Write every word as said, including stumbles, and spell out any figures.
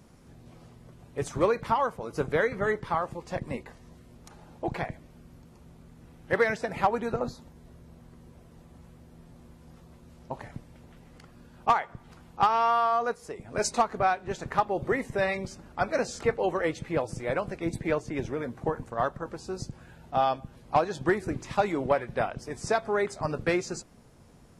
It's really powerful. It's a very, very powerful technique. Okay. Everybody understand how we do those? Okay. All right. Uh, let's see. Let's talk about just a couple brief things. I'm going to skip over H P L C. I don't think H P L C is really important for our purposes. Um, I'll just briefly tell you what it does. It separates on the basis